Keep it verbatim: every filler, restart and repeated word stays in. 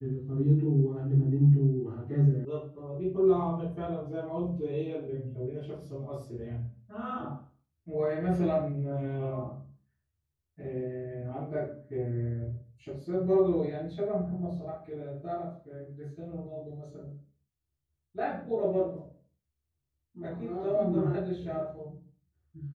قريته وقبل مدينته وهكذا يعني. بالظبط آه، دي كلها عوامل فعلا زي ما قلت هي اللي مخليها شخص مؤثر يعني. اه ومثلا آه، آه، عندك آه، شخصيات برضه يعني شبه محمد صلاح كده، تعرف آه، كريستيانو رونالدو مثلا، لاعب كورة برضه. أكيد طبعا ده ما محدش يعرفه.